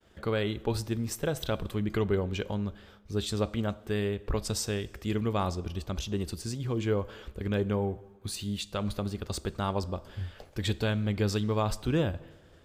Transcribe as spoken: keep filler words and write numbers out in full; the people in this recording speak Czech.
takový pozitivní stres třeba pro tvůj mikrobiom, že on začne zapínat ty procesy k té rovnováze, protože když tam přijde něco cizího, že jo, tak najednou musíš tam, musí tam vznikat ta zpětná vazba. Hmm. Takže to je mega zajímavá studie.